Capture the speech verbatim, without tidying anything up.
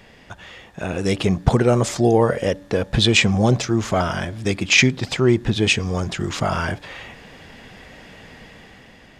Uh, they can put it on the floor at uh, position one through five. They could shoot the three, position one through five.